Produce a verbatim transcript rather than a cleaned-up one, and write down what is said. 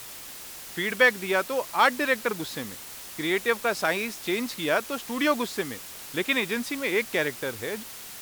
feedback दिया तो art director गुस्से में, क्रिएटिव का साइज चेंज किया तो स्टूडियो गुस्से में, लेकिन एजेंसी में एक कैरेक्टर है